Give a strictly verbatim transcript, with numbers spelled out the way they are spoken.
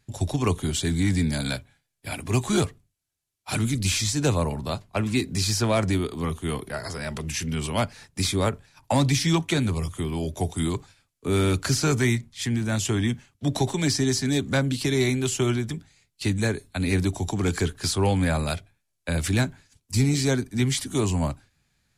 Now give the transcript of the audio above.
koku bırakıyor sevgili dinleyenler. Yani bırakıyor. Halbuki dişisi de var orada. Halbuki dişisi var diye bırakıyor. Yani düşündüğün zaman dişi var. Ama dişi yokken de bırakıyordu o kokuyu. Ee, kısa değil, şimdiden söyleyeyim. Bu koku meselesini ben bir kere yayında söyledim. Kediler hani evde koku bırakır, kısır olmayanlar e, filan. Dinleyiciler demiştik ya o zaman.